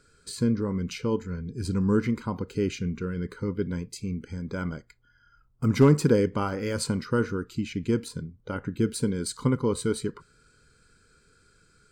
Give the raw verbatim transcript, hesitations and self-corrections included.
syndrome in children is an emerging complication during the covid nineteen pandemic. I'm joined today by A S N Treasurer Keisha Gibson. Doctor Gibson is Clinical Associate